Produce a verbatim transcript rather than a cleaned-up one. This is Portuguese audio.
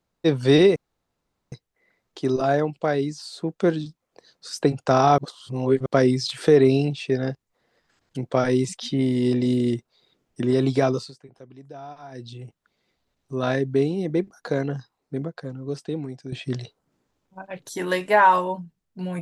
vê que lá é um país super sustentável, um país diferente, né? Um país que ele, ele é ligado à sustentabilidade. Lá é bem, é bem bacana, bem bacana. Eu gostei muito do Chile. Ah, que legal. Muito